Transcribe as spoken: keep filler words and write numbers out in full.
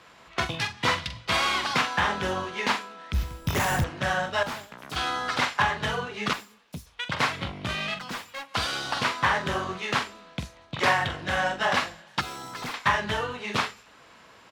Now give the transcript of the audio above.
I know you got another. I know you. I know you got another. I know you.